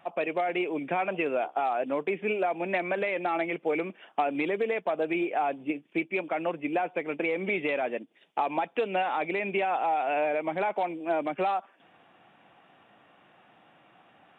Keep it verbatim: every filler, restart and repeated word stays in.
പരിപാടി ഉദ്ഘാടനം ചെയ്തത്. നോട്ടീസിൽ മുൻ എം എൽ എ എന്നാണെങ്കിൽ പോലും നിലവിലെ പദവി സി പി എം കണ്ണൂർ ജില്ലാ സെക്രട്ടറി എം വി ജയരാജൻ. മറ്റൊന്ന് അഖിലേന്ത്യാ മഹിളാ കോൺ മഹിളാ